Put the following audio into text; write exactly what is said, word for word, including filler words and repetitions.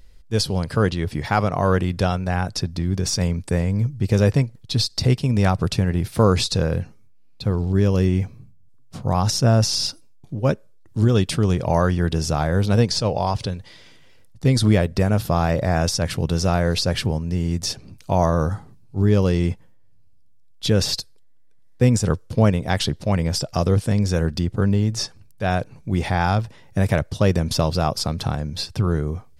This will encourage you, if you haven't already done that, to do the same thing, because I think just taking the opportunity first to to really process what really truly are your desires. And I think so often things we identify as sexual desires, sexual needs, are really just things that are pointing, actually pointing us to other things that are deeper needs that we have, and they kind of play themselves out sometimes through